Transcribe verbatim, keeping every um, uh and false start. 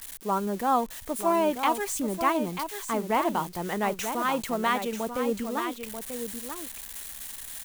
Long ago, before I had ever seen a diamond, I read about them and I tried to imagine what they would be like.